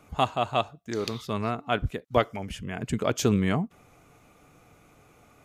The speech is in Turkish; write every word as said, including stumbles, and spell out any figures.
Ha ha ha diyorum sonra halbuki bakmamışım yani çünkü açılmıyor.